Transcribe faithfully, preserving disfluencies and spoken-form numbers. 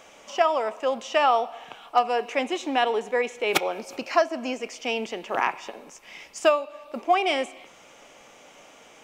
shell or a filled shell of a transition metal is very stable, and it's because of these exchange interactions. So the point is,